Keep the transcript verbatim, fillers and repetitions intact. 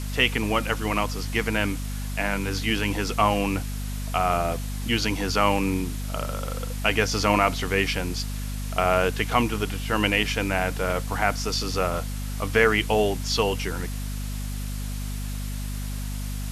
taken what everyone else has given him and is using his own, uh, using his own, uh, I guess, his own observations uh, to come to the determination that uh, perhaps this is a, a very old soldier.